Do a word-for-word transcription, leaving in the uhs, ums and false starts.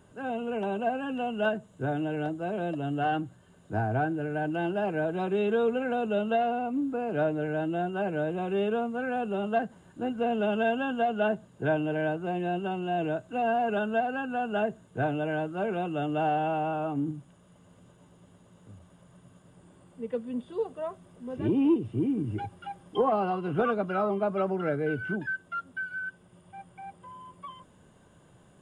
¿Ni que fin su, creo? Sí, sí, sí. Wah, la otra suena que pegaba un capo la burra, que es su.